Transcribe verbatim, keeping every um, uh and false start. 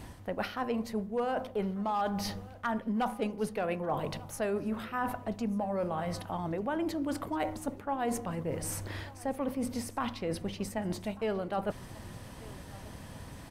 They were having to work in mud and nothing was going right. So you have a demoralized army. Wellington was quite surprised by this. Several of his dispatches, which he sends to Hill and other